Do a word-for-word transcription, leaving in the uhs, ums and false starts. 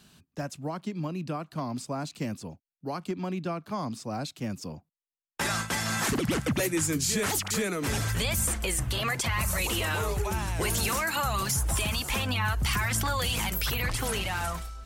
That's rocketmoney.com slash cancel. rocketmoney.com slash cancel. Ladies and gentlemen, this is Gamertag Radio with your hosts, Danny Pena, Paris Lilly, and Peter Toledo.